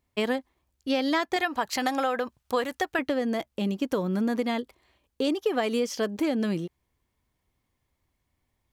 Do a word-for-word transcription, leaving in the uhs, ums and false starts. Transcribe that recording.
വയറ് എല്ലാത്തരം ഭക്ഷണങ്ങളോടും പൊരുത്തപ്പെട്ടുവെന്ന് എനിക്ക് തോന്നുന്നതിനാൽ എനിക്ക് വലിയ ശ്രദ്ധയൊന്നുമില്ല.